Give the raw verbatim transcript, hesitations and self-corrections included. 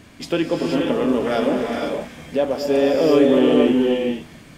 Histórico porque nunca lo han logrado. Ya va a ser... Ay, güey.